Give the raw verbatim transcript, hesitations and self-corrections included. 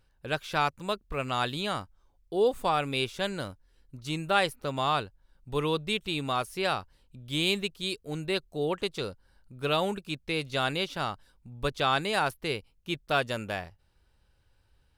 रक्षात्मक प्रणालियाँ ओह् फार्मेशन न जिं'दा इस्तेमाल बरोधी टीम आसेआ गेंद गी उं'दे कोर्ट च ग्राउंड कीते जाने शा बचाने आस्तै कीता जंदा ऐ।